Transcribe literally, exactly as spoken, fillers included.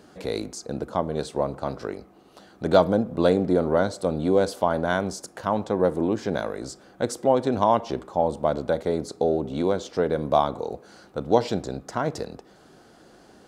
decades in the communist-run country. The government blamed the unrest on U S-financed counter-revolutionaries exploiting hardship caused by the decades-old U S trade embargo that Washington tightened